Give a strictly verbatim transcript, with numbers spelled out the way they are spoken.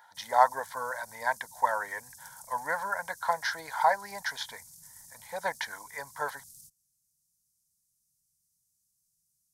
geographer and the antiquarian, a river and a country highly interesting, and hitherto imperfect.